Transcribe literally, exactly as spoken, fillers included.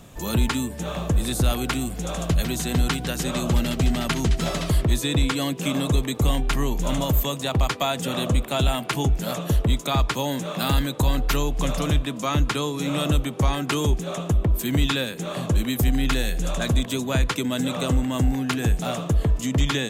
What do you do? Is this how we do? Every senorita say they wanna be my boo. They say the young kid no go become pro. I'ma fuck their papa, Joe, they be call and poop. You can't bomb, now I'm in control. Controlling the bando, you know no be poundo. Familiar, baby familiar. Like D J White, my nigga, move my mule. Judy le,